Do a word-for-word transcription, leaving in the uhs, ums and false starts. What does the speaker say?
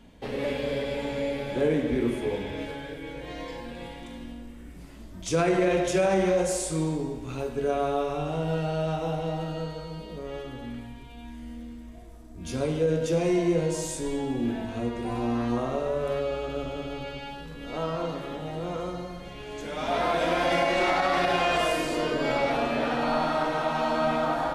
Very beautiful. Jaya Jaya Subhadra, Jaya Jaya Subhadra, Jaya Jaya Subhadra,